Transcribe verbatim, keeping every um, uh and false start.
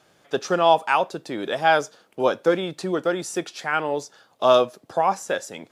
The Trinnov Altitude, it has, what, thirty-two or thirty-six channels of processing.